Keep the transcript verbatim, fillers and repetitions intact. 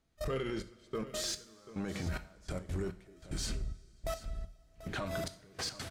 Predators don't making hot type rib cases. Conquered